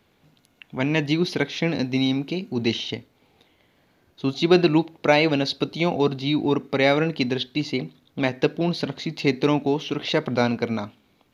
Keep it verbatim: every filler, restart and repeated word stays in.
वन्यजीव संरक्षण अधिनियम के उद्देश्य। सूचीबद्ध लुप्तप्राय वनस्पतियों और जीव और पर्यावरण की दृष्टि से महत्वपूर्ण संरक्षित क्षेत्रों को सुरक्षा प्रदान करना।